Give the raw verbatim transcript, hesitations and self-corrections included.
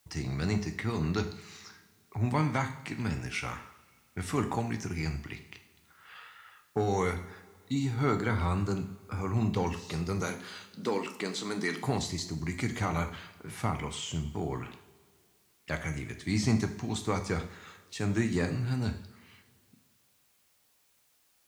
men inte kunde. Hon var en vacker människa med fullkomligt ren blick. Och i högra handen höll hon dolken, den där dolken som en del konsthistoriker kallar fallossymbol. Jag kan givetvis inte påstå att jag kände igen henne.